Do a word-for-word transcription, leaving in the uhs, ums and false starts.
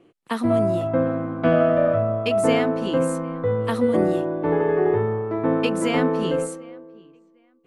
harmonier. Exam piece, harmonier. Exam piece.